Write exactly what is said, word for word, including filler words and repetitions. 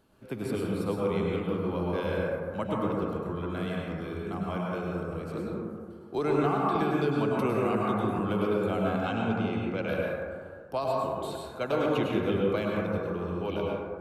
இடத்துக்கு செல்லும் சௌகரியங்கள் பொதுவாக மட்டுப்படுத்தப்பட்டுள்ளன என்பது நாம் அறிந்தது. ஒரு நாட்டிலிருந்து மற்றொரு நாட்டுக்கு நுழைவதற்கான அனுமதியை பெற பாஸ்போர்ட்ஸ் கடவுச்சீட்டுகள் பயன்படுத்தப்படுவது போல